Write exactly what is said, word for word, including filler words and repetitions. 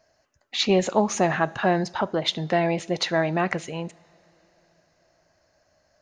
She has also had poems published in various literary magazines.